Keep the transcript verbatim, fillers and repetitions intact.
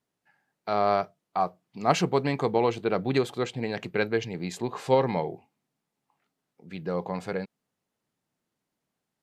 A, a našou podmienkou bolo, že teda bude uskutočnený nejaký predbežný výsluch formou videokonferencie.